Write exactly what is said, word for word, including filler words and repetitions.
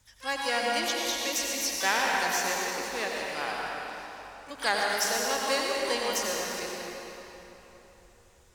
vai ter a mesma especificidade da célula que foi ativada. No caso da célula B, não tem uma célula B.